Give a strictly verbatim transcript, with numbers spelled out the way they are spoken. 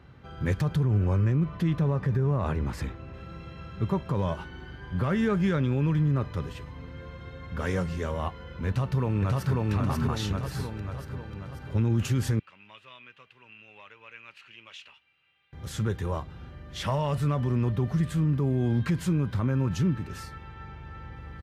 メタトロンは眠っていたわけではありません。閣下はガイアギアにお乗りになったでしょう。ガイアギアはメタトロンが作ったまんまします。この宇宙戦艦マザーメタトロンも我々が作りました。すべてはシャア・アズナブルの独立運動を受け継ぐための準備です。